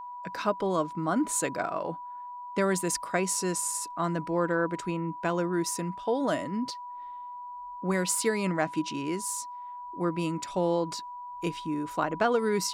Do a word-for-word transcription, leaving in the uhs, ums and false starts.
a couple of months ago, there was this crisis on the border between Belarus and Poland where Syrian refugees were being told, if you fly to Belarus,